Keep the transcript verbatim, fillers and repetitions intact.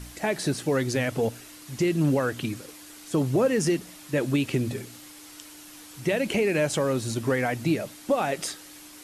Texas, for example, didn't work either. So what is it that we can do? Dedicated S R Os is a great idea, but